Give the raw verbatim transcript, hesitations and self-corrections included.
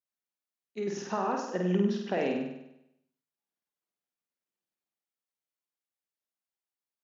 Is fast and loose playing.